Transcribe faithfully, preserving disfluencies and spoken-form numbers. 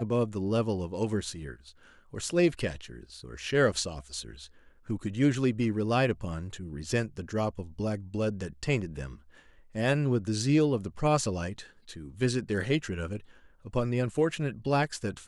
above the level of overseers, or slave catchers, or sheriff's officers, who could usually be relied upon to resent the drop of black blood that tainted them, and, with the zeal of the proselyte, to visit their hatred of it upon the unfortunate blacks that